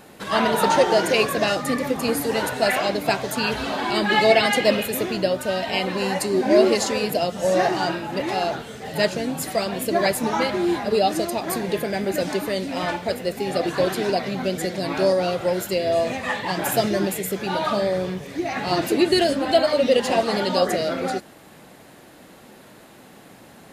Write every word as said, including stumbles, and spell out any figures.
Um, and it's a trip that takes about ten to fifteen students plus all the faculty. Um, we go down to the Mississippi Delta and we do oral histories of oral um, uh, veterans from the Civil Rights Movement, and we also talk to different members of different um, parts of the cities that we go to. Like we've been to Glendora, Rosedale, um, Sumner, Mississippi, Macomb. Um, so we've done a, we've done a little bit of traveling in the Delta, which is